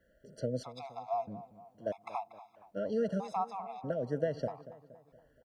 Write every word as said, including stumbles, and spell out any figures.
从从从来，呃，因为他，那我就在想，